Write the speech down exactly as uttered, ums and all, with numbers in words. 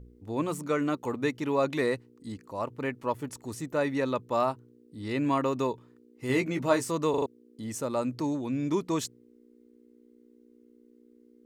ಬೋನಸ್ಗಳ್ನ ಕೊಡ್ಬೇಕಿರುವಾಗ್ಲೇ ಈ corporate profits ಕುಸೀತಾ ಇವ್ಯಲ್ಲಪ್ಪ! ಏನ್ಮಾಡೋದೋ, ಹೇಗ್ ನಿಭಾಯ್ಸೋದೋ ಈ ಸಲ ಅಂತೂ ಒಂದೂ ತೋಚ್ತಿಲ್ಲ.